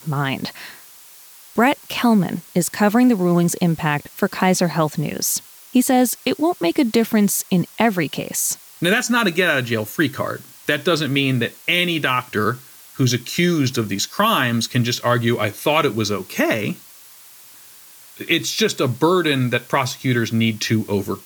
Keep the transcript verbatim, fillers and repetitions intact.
mind. Brett Kelman is covering the ruling's impact for Kaiser Health News. He says it won't make a difference in every case. Now, that's not a get-out-of-jail-free card. That doesn't mean that any doctor who's accused of these crimes can just argue, I thought it was okay. It's just a burden that prosecutors need to overcome.